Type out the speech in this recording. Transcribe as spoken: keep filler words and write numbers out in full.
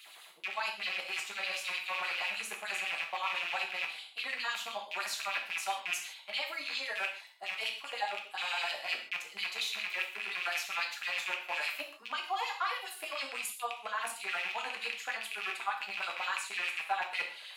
The white man is joining us right now. He's the president of Baum and Whiteman International Restaurant Consultants. And every year, uh, they put out, uh, in addition to their food and restaurant trends report, I think, Michael, I, I have a feeling we spoke last year, and one of the big trends we were talking about last year is the fact that